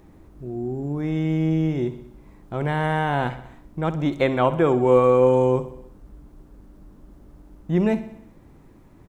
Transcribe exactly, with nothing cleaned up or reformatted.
อุ้ยเอาหน้า not the end of the world ยิ้มเลย